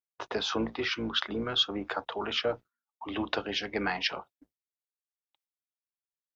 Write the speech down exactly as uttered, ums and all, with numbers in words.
der sunnitischen Muslime sowie katholischer und lutherischer Gemeinschaften.